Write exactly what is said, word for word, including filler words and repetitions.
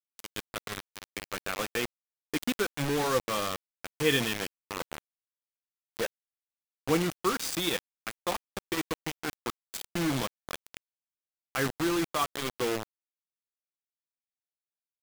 things like that. Like they, they keep it more of a hidden image. Yeah. When you first see it, I thought the facial features were too much like it. I really thought it was over.